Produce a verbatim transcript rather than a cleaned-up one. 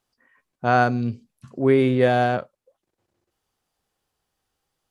Um, we uh,